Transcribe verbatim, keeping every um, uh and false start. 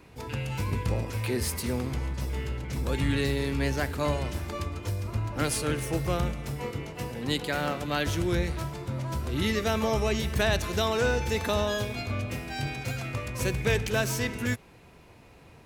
Pas question moduler mes accords. Un seul faux pas, un écart mal joué, il va m'envoyer paître dans le décor. Cette bête-là, c'est plus